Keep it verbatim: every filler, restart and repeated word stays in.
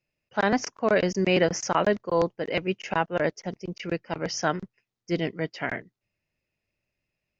Planet's core is made of solid gold, but every traveler attempting to recover some didn't return.